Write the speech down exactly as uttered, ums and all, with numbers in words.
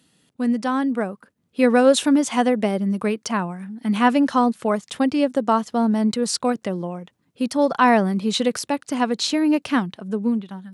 When the dawn broke, he arose from his heather bed in the great tower, and having called forth twenty of the Bothwell men to escort their lord, he told Ireland he should expect to have a cheering account of the wounded on him.